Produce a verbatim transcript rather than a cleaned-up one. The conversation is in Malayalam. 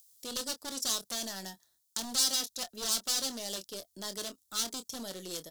തിലകക്കുറി ചാർത്താനാണ് അന്താരാഷ്ട്ര വ്യാപാര മേളയ്ക്ക് നഗരം ആതിഥ്യമരുളിയത്.